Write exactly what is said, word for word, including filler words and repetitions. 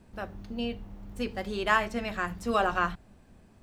แบบนี่สิบนาทีได้ใช่ไหมคะชัวร์เหรอคะ